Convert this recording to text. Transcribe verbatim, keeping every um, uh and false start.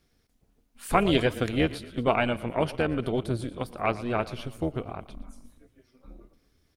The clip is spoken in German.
Fanny referiert über eine vom Aussterben bedrohte südostasiatische Vogelart.